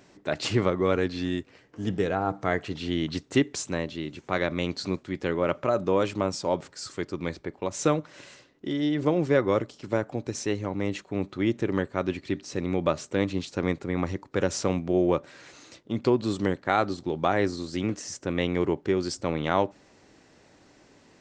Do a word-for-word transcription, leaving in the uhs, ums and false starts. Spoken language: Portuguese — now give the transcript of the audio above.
expectativa agora de liberar a parte de, de tips, né, de, de pagamentos no Twitter agora para Doge, mas óbvio que isso foi tudo uma especulação. E vamos ver agora o que, que vai acontecer realmente com o Twitter. O mercado de cripto se animou bastante, a gente está vendo também uma recuperação boa em todos os mercados globais, os índices também europeus estão em alta.